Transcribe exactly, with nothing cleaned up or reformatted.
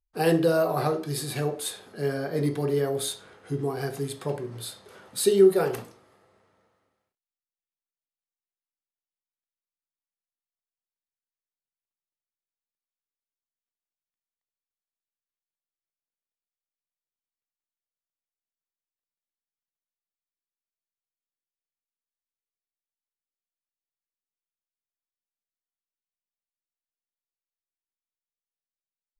And uh, I hope this has helped uh, anybody else who might have these problems. See you again.